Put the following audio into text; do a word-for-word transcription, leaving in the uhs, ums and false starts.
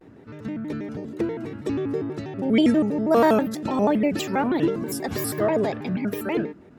We loved all your drawings of Scarlet and her friend.